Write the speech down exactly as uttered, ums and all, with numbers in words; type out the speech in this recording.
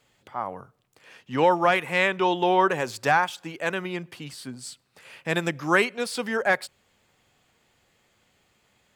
power. Your right hand, O Lord, has dashed the enemy in pieces, and in the greatness of your excellence,